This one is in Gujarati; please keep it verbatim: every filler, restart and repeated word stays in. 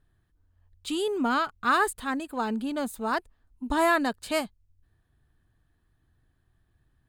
ચીનમાં આ સ્થાનિક વાનગીનો સ્વાદ ભયાનક છે.